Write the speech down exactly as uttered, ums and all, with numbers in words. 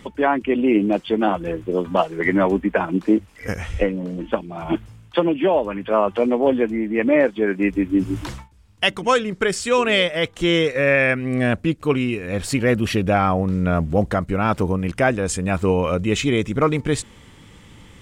doppia anche lì in nazionale, se non sbaglio, perché ne ho avuti tanti, eh. e, insomma sono giovani, tra l'altro hanno voglia di, di emergere, di, di, di... Ecco, poi l'impressione è che ehm, Piccoli eh, si reduce da un buon campionato con il Cagliari, ha segnato dieci reti, però l'impressione